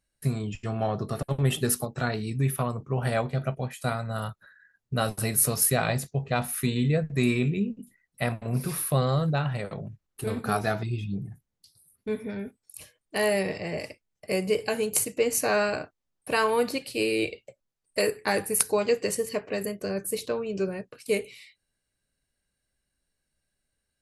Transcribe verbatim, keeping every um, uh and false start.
assim, de um modo totalmente descontraído e falando pro réu que é para postar na, nas redes sociais, porque a filha dele é muito fã da réu, que no caso é Uhum, a Virgínia. uhum. É, é, é de a gente se pensar para onde que é, as escolhas desses representantes estão indo, né? Porque